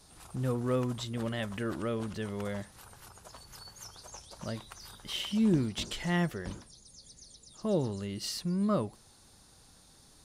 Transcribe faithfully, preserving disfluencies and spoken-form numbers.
no roads, and you want to have dirt roads everywhere. Like, huge cavern. Holy smoke.